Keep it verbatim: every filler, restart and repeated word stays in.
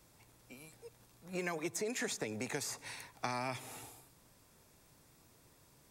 You know, it's interesting because uh,